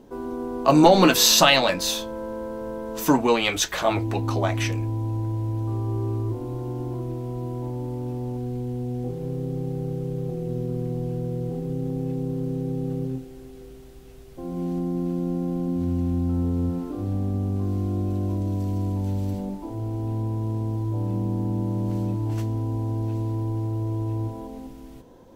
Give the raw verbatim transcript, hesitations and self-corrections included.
A moment of silence for Williams' comic book collection.